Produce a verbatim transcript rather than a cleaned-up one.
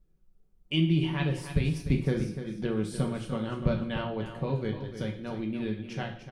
indie had a space because there was so much going on, but now with COVID, it's like, no, we need to attract